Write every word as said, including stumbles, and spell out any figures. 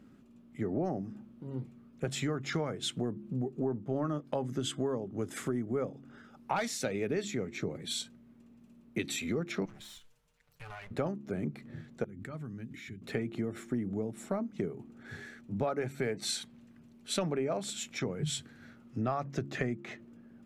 your womb. Mm. That's your choice. We're, we're born of this world with free will. I say it is your choice. It's your choice. And I don't think that a government should take your free will from you. But if it's somebody else's choice not to take